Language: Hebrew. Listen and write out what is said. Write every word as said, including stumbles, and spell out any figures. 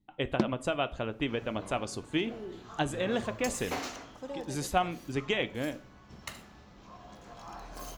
את המצב ההתחלתי ואת המצב הסופי, אז אין לך קסם. זה סתם, זה גג.